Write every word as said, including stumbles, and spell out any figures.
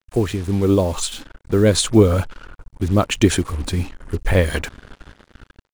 Forty of them were lost. The rest were, with much difficulty, repaired.